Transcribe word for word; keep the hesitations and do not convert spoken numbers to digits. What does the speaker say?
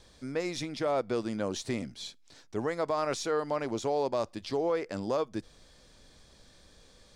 Amazing job building those teams. The Ring of Honor ceremony was all about the joy and love that